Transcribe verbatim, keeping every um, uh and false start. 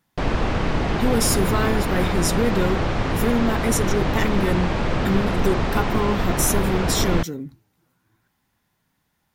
He was survived by his widow, Vilma Isidro Pangan, and the couple had seven children.